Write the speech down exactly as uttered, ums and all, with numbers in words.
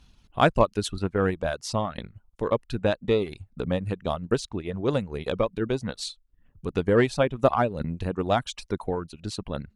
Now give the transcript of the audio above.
I thought this was a very bad sign, for up to that day the men had gone briskly and willingly about their business, but the very sight of the island had relaxed the cords of discipline.